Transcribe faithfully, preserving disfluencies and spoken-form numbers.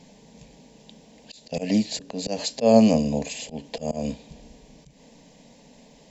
столица казахстана нур-султан.